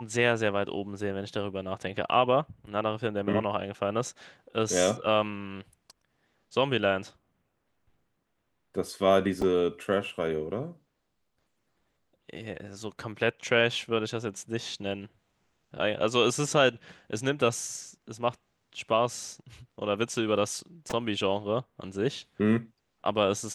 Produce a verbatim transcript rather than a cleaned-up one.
sehr, sehr weit oben sehen, wenn ich darüber nachdenke. Aber ein anderer Film, der mir hm. auch noch eingefallen ist, ist ja. ähm, Zombieland. Das war diese Trash-Reihe, oder? So komplett Trash würde ich das jetzt nicht nennen. Also es ist halt, es nimmt das, es macht Spaß oder Witze über das Zombie-Genre an sich, hm. aber es ist